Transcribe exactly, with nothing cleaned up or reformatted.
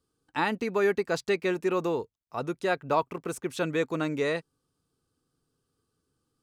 Antibiotic ಅಷ್ಟೇ ಕೇಳ್ತಿರೋದು, ಅದುಕ್ಯಾಕ್ doctor prescription ಬೇಕು ನಂಗೆ?